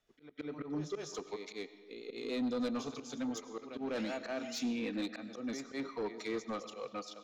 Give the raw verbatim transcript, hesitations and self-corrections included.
¿Por qué le pregunto esto? Porque eh, en donde nosotros tenemos cobertura en el Carchi, en el Cantón Espejo, que es nuestro, nuestra